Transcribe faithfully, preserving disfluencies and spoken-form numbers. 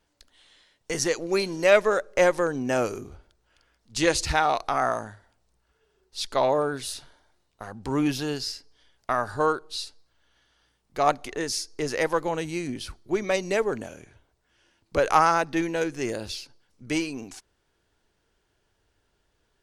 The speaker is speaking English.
is that we never ever know just how our scars, our bruises, our hurts, God is, is ever going to use. We may never know. But I do know this, being